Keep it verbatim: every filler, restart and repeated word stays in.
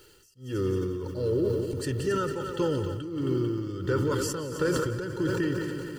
Si, euh, en haut, donc c'est bien important d'avoir ça en tête, que d'un côté,